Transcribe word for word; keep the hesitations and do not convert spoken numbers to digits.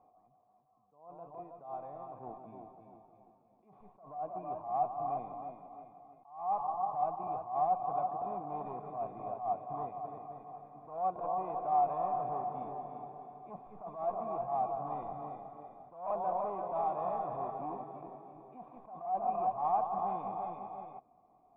दौलत दारैन होगी। इस सवाली हाथ में आप खाली हाथ रख दें, मेरे खाली हाथ में दौलत दारैन होगी। इस सवाली हाथ में दौलत दारैन होगी। इस सवाली हाथ में